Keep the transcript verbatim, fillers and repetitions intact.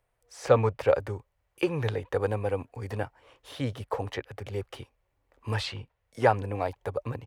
ꯁꯃꯨꯗ꯭ꯔ ꯑꯗꯨ ꯏꯪꯅ ꯂꯩꯇꯕꯅ ꯃꯔꯝ ꯑꯣꯏꯗꯨꯅ ꯍꯤꯒꯤ ꯈꯣꯡꯆꯠ ꯑꯗꯨ ꯂꯦꯞꯈꯤ꯫ ꯃꯁꯤ ꯌꯥꯝꯅ ꯅꯨꯡꯉꯥꯏꯇꯕ ꯑꯃꯅꯤ꯫